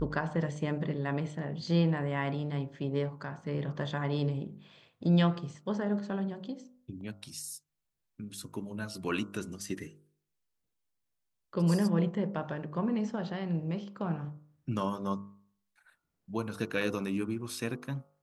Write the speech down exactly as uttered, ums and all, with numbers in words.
su casa era siempre la mesa llena de harina y fideos caseros, tallarines y, y ñoquis. ¿Vos sabés lo que son los ñoquis? Y ñoquis. Mm, Son como unas bolitas, ¿no? Sí, de... Como unas bolitas de papa. ¿Comen eso allá en México o no? No, no. Bueno, es que acá donde yo vivo cerca.